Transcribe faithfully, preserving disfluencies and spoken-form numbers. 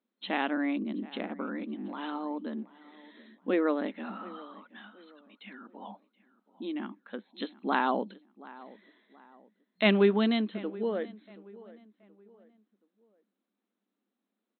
chattering and jabbering and loud, and we were like, oh, no, this is going to be terrible, you know, because just loud. And we went into the woods,